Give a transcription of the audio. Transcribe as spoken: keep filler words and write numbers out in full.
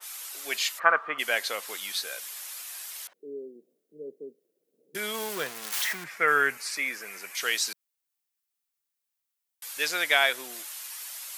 which kind of piggybacks off what you said. Is, you know, for two and two-thirds seasons of Trace's, this is a guy who